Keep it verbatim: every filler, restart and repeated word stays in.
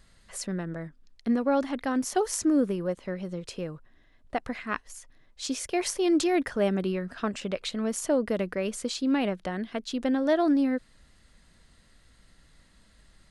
Yes, remember, and the world had gone so smoothly with her hitherto, that perhaps she scarcely endured calamity or contradiction with so good a grace as she might have done had she been a little nearer.